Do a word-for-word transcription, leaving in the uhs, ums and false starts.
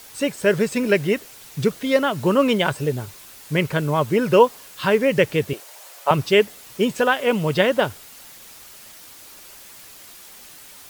Shake servicing ᱞᱟᱹᱜᱤᱫ ᱡᱩᱠᱛᱤᱭᱟᱱᱟᱜ ᱜᱚᱱᱚᱝ ᱤᱧ ᱟᱸᱥ ᱞᱮᱱᱟ, ᱢᱮᱱᱠᱷᱟᱱ ᱱᱚᱶᱟ ᱵᱤᱞ ᱫᱚ ᱦᱟᱭᱣᱮ ᱰᱟᱹᱠᱟᱹᱛᱤ! ᱟᱢ ᱪᱮᱫ ᱤᱧ ᱥᱟᱞᱟᱜ ᱮᱢ ᱢᱚᱡᱟᱭᱮᱫᱟ ?